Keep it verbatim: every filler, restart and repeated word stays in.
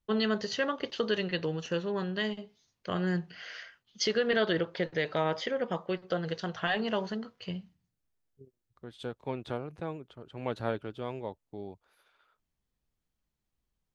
부모님한테 실망 끼쳐드린 게 너무 죄송한데, 나는 지금이라도 이렇게 내가 치료를 받고 있다는 게 참 다행이라고 생각해. 그 진짜 그건 잘 선택한 저- 정말 잘 결정한 것 같고